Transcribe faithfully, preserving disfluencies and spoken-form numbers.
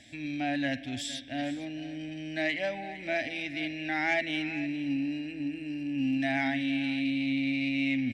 ثم لتسألن يومئذ عن النعيم.